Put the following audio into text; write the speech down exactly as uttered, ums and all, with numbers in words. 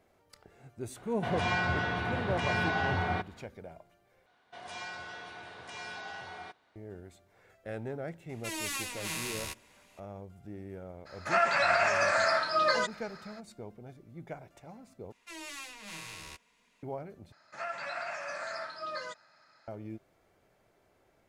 The school put it on my feet to check it out. Years, and then I came up with this idea of the uh, of oh, we've got a telescope, and I said, "You got a telescope? You want it?" And how you